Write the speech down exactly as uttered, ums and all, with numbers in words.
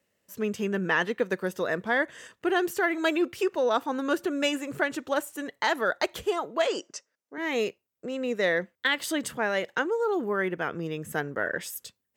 maintain the magic of the Crystal Empire, but I'm starting my new pupil off on the most amazing friendship lesson ever. I can't wait. Right. Me neither. Actually, Twilight, I'm a little worried about meeting Sunburst.